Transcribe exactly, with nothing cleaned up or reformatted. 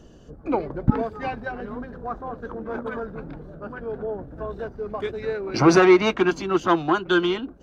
Non, le potentiel derrière mille trois cents, c'est qu'on doit être pas mal de dix. Parce que bon, sans être marseillais... Ouais. Je vous avais dit que si nous sommes moins de deux mille,